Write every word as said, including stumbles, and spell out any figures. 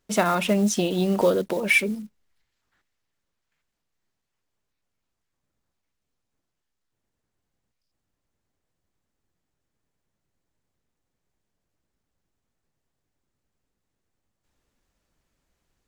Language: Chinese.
想要申请英国的博士呢？